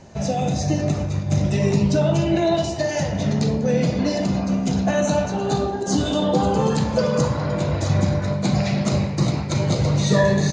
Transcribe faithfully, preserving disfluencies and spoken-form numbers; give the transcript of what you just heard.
They don't understand you waiting as I talk to the world. So